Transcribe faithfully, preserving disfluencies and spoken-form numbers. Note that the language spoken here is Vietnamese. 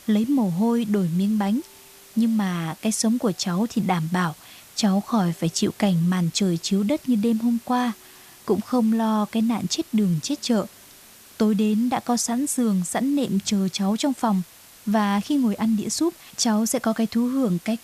lấy mồ hôi đổi miếng bánh. Nhưng mà cái sống của cháu thì đảm bảo cháu khỏi phải chịu cảnh màn trời chiếu đất như đêm hôm qua, cũng không lo cái nạn chết đường chết chợ. Tối đến đã có sẵn giường sẵn nệm chờ cháu trong phòng, và khi ngồi ăn đĩa súp, cháu sẽ có cái thú hưởng cái